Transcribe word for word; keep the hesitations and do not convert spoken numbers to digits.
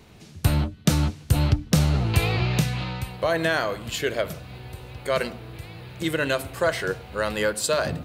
By now, you should have gotten even enough pressure around the outside.